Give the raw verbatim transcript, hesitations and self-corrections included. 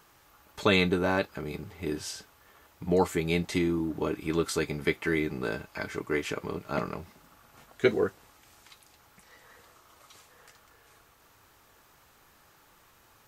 play into that. I mean, his morphing into what he looks like in Victory in the actual Great Shot mode. I don't know. Could work.